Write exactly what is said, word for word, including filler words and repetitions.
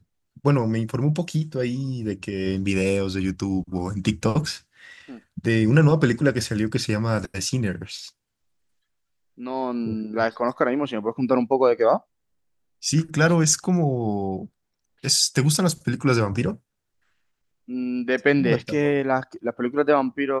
Bueno, me informé un poquito ahí de que en videos de YouTube o en TikToks Mm. de una nueva película que salió que se llama The Sinners. No mm, la desconozco ahora mismo, si me puedes contar un poco de qué va. Sí, claro, es como... Es, ¿te gustan las películas de vampiro? Mm, depende, es que las, las películas de vampiros